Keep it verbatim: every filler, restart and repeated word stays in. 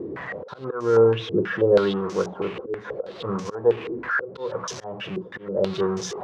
Thunderer's machinery was replaced by converted triple expansion steam engines